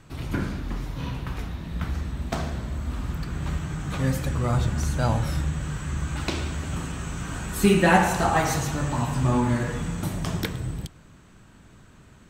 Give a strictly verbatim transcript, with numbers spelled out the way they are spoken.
Here's the garage itself. See, that's the ISIS rip-off motor.